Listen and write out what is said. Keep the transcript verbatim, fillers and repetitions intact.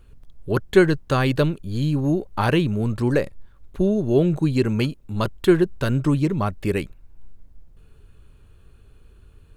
ஒற்றெழுத் தாய்தம் ஈஊ அரைமூன்றுள பூஓங்குயிர்மெய் மற்றெழுத் தன்றுயிர் மாத்திரை